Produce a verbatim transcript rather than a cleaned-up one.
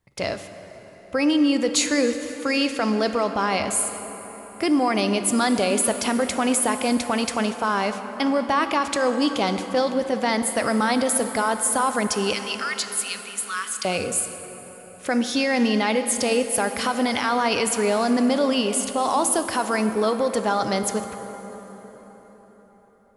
Bringing you the truth free from liberal bias. Good morning, it's Monday, September twenty-second, twenty twenty-five, and we're back after a weekend filled with events that remind us of God's sovereignty and the urgency of these last days. From here in the United States, our covenant ally Israel, and the Middle East, while also covering global developments with